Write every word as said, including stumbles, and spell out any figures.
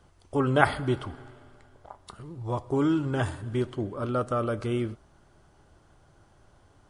Qul nahbitu. Wa qul nahbitu. Allah Ta'ala gave